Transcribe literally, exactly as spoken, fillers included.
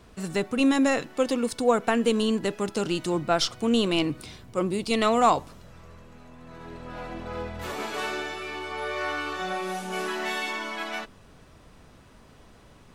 Veprimeve për të luftuar pandeminë dhe për të rritur bashkëpunimin. Përmbytje në Europë.